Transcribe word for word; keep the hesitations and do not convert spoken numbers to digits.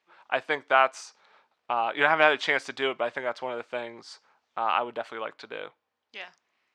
I think that's, uh, you know, I haven't had a chance to do it, but I think that's one of the things uh, I would definitely like to do. Yeah.